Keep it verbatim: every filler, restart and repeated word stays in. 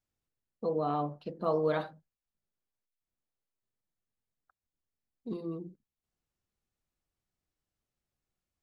Oh, wow, che paura. Mm.